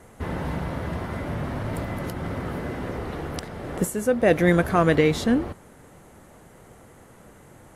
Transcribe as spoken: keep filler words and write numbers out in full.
This is a bedroom accommodation.